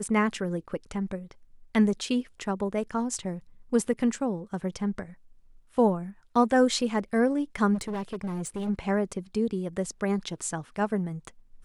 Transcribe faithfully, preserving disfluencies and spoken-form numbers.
was naturally quick-tempered, and the chief trouble they caused her was the control of her temper. For, although she had early come to recognize the imperative duty of this branch of self-government,